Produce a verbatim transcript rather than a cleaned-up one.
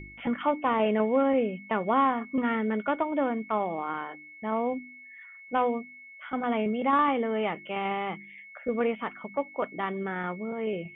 ฉันเข้าใจนะเว้ยแต่ว่างานมันก็ต้องเดินต่ออะแล้วเราทำอะไรไม่ได้เลยอ่ะแกคือบริษัทเขาก็กดดันมาเว้ย